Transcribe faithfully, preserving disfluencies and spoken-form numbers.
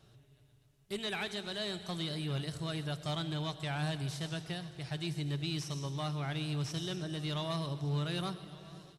إن العجب لا ينقضي أيها الإخوة إذا قارنا واقع هذه الشبكة بحديث النبي صلى الله عليه وسلم الذي رواه أبو هريرة